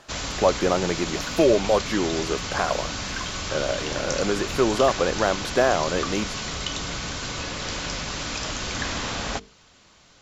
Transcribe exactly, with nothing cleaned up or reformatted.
plugged in, I'm going to give you four modules of power. Uh, you know, and as it fills up and it ramps down, it needs